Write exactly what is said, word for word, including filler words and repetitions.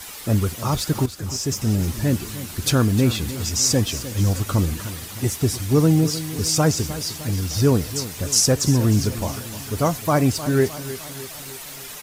And with obstacles consistently impending, determination is essential in overcoming them. It's this willingness, decisiveness, and resilience that sets Marines apart. With our fighting spirit,